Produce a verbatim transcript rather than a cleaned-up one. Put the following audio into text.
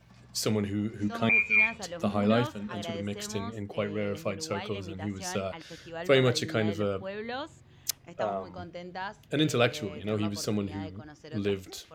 someone who, who kind of the high life and, and sort of mixed in, in quite rarefied circles, and he was uh, very much a kind of a um, an intellectual. You know, he was someone who lived